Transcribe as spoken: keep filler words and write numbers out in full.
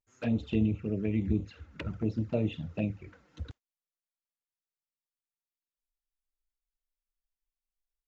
Thanks, Jenny, for a very good uh, presentation. Thank you.